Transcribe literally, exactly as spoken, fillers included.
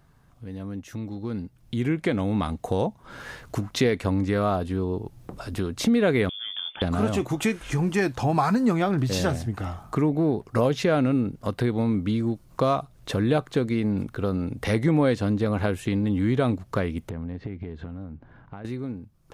왜냐하면 중국은 잃을 게 너무 많고 국제 경제와 아주 아주 치밀하게 영향을 그렇죠. 국제 경제에 더 많은 영향을 미치지 네. 않습니까? 그리고 러시아는 어떻게 보면 미국과 전략적인 그런 대규모의 전쟁을 할 수 있는 유일한 국가이기 때문에 세계에서는 아직은